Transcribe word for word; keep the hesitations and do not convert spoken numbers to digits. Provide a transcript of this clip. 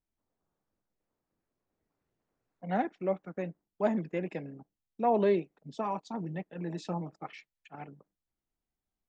انا عارف اللي هو بتاع تاني، وهم بتاعي كان منه. لا والله، كان صاحب واحد صاحبي هناك قال لي لسه هو ما فتحش، مش عارف بقى.